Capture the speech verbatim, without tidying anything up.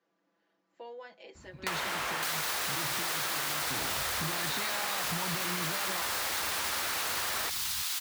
four one eight seven.